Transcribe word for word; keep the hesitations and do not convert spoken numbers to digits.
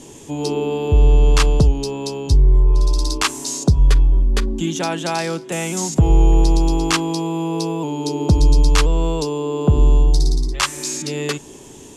Que já já eu tenho voo.